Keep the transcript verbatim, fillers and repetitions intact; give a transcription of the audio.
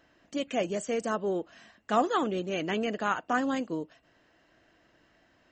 ပြစ်ခတ်ရပ်စဲကြဖို့ခေါင်းဆောင်တွေနဲ့နိုင်ငံတကာအသိုင်းအဝိုင်းကို